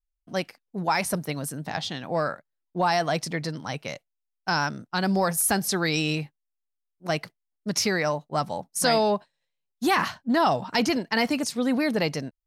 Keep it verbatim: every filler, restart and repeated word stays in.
like why something was in fashion or why I liked it or didn't like it um, on a more sensory, like material level. So right. yeah, no, I didn't. And I think it's really weird that I didn't.